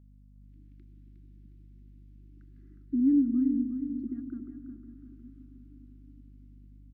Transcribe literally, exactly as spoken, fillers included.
Мне нормально, тебя как?